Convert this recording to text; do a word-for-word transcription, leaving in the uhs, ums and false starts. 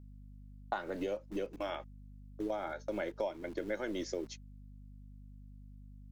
ต่างกันเยอะเยอะมากเพราะว่าสมัยก่อนมันจะไม่ค่อยมีโซเชียล